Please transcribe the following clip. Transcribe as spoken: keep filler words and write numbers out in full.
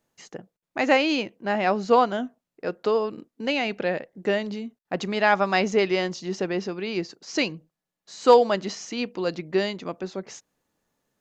Mas aí, na real zona, eu tô nem aí pra Gandhi. Admirava mais ele antes de saber sobre isso? Sim. Sou uma discípula de Gandhi, uma pessoa que